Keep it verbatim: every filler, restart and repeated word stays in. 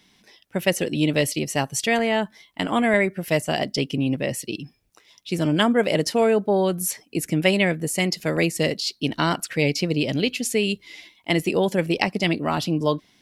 Professor at the University of South Australia, and Honorary Professor at Deakin University. She's on a number of editorial boards, is convener of the Centre for Research in Arts, Creativity and Literacy, and is the author of the academic writing blog